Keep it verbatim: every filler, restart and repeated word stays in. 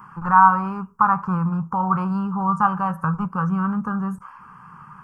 grave para que mi pobre hijo salga de esta situación. Entonces,